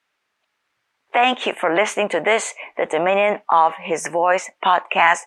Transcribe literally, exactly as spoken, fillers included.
Thank you for listening to this, the Dominion of His Voice podcast